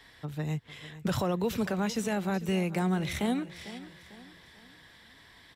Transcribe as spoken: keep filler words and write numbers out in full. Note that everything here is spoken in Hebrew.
ובכל הגוף מקווה שזה עבד גם עליכם.